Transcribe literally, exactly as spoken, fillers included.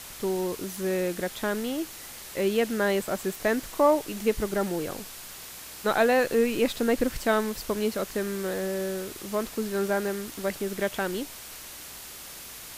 tu z graczami. Jedna jest asystentką i dwie programują. No ale jeszcze najpierw chciałam wspomnieć o tym wątku związanym właśnie z graczami.